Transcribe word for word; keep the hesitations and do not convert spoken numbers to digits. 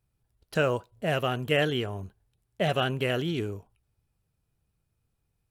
To evangelion, evangeliu.